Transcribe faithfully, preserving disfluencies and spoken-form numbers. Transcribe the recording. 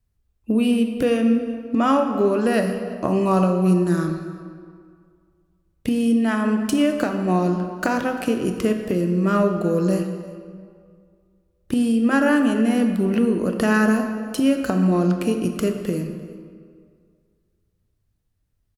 Wi pem ma ogule ongolo wi nam. Pii nam tye ka mol kato ki ite pem ma ogule. Pii ma rangine bulu otara tye ka mol ki ite pem.